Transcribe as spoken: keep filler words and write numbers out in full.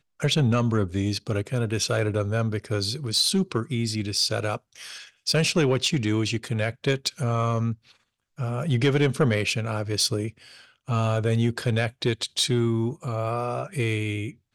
There's a number of these, but I kind of decided on them because it was super easy to set up. Essentially, what you do is you connect it, um, uh, you give it information, obviously, uh, then you connect it to uh, a